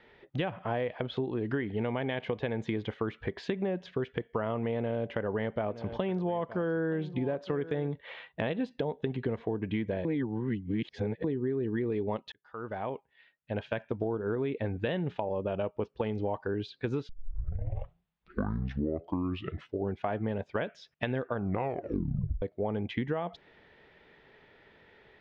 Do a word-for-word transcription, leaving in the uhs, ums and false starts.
Yeah, I absolutely agree. You know, my natural tendency is to first pick signets, first pick brown mana, try to ramp out some planeswalkers, do that sort of thing. And I just don't think you can afford to do that. Really, really, really, really want to curve out and affect the board early, and then follow that up with planeswalkers, because this planeswalkers and four and five mana threats, and there are no like one and two drops.